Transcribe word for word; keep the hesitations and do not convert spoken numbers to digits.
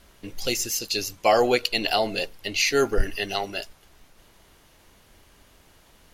in places such as Barwick-in-Elmet and Sherburn-in-Elmet.